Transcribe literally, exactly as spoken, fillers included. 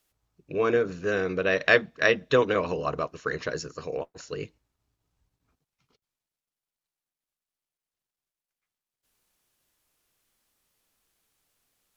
One of them, but I, I I don't know a whole lot about the franchise as a whole, honestly.